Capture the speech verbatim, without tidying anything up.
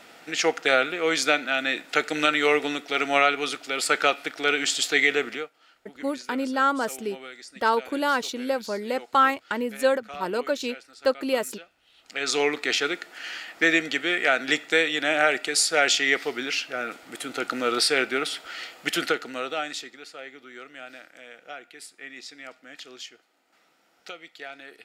çok değerli. O yüzden yani takımların yorgunlukları, moral bozuklukları, sakatlıkları üst üste gelebiliyor. घटमूट आनी लांब आसली, दावखुलां आशिल्ले व्हडले पांय आनी जड भालो कशी तकली आसली. Zorluk yaşadık. Dediğim gibi yani ligde yine herkes her şeyi yapabilir. Yani bütün takımları da seyrediyoruz. Bütün takımlara da aynı şekilde saygı duyuyorum. Yani herkes en iyisini yapmaya çalışıyor. Tabii ki yani